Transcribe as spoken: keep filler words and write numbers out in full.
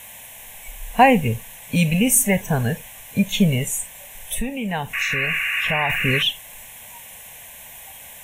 Haydi iblis ve tanık ikiniz tüm inatçı, kafir,